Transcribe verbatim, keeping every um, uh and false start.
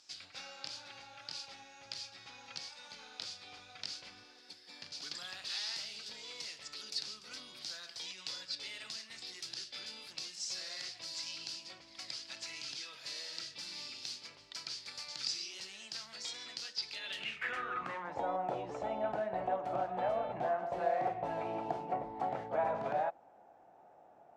With my eyelids glued to a roof, I feel much better when there's little to prove. And with certainty, I tell you you're hurting me. You see, it ain't always sunny, but you got a new coat. And every song you sing, I'm learning note for note, and I'm certainly right where I